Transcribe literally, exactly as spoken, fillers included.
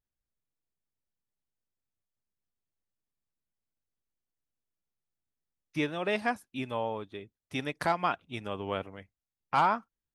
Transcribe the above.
Tiene orejas y no oye. Tiene cama y no duerme. A,